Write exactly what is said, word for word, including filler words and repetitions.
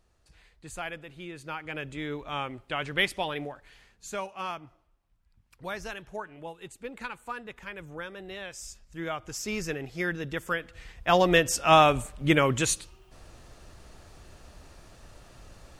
decided that he is not going to do um, Dodger baseball anymore. So um, why is that important? Well, it's been kind of fun to kind of reminisce throughout the season and hear the different elements of, you know, just